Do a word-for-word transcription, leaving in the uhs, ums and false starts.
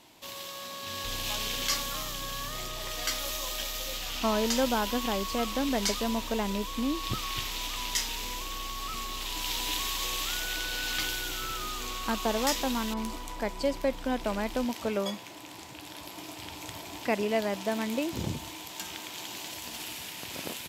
ఆయిల్లో బాగా ఫ్రై చేద్దాం బెండకాయ ముక్కలు అన్నిటినీ. ఆ తర్వాత మనం కట్ చేసి పెట్టుకున్న టొమాటో ముక్కలు కర్రీలో వేద్దామండి.